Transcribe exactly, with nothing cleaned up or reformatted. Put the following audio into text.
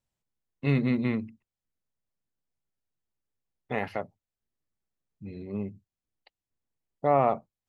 อืมอืมอืมอ่าครับอืมก็